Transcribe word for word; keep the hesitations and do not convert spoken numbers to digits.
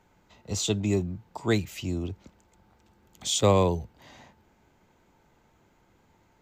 It should be a great feud. So